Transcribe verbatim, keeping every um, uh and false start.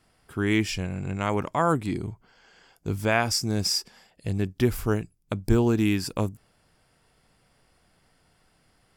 creation. And I would argue the vastness and the different abilities of